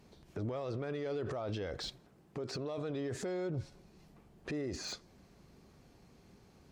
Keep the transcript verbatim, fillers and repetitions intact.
as well as many other projects. Put some love into your food. Peace.